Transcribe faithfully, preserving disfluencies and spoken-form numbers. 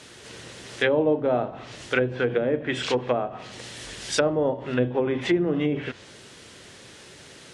teologa, pred svega episkopa, samo nekolicinu njih